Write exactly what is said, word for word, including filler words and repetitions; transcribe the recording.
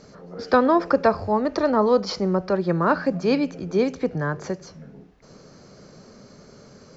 установка тахометра на лодочный мотор ямаха девять и девять пятнадцать